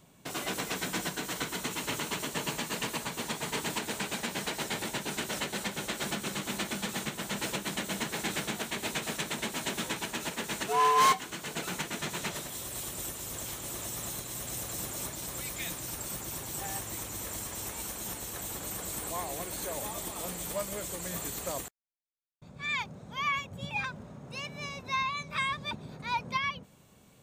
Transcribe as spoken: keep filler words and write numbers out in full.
Wow, what a show. One, one whistle means you stop.